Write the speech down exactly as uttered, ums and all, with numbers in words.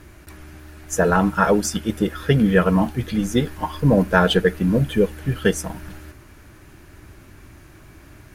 Sa lame a aussi été régulièrement utilisée en remontage avec des montures plus récentes.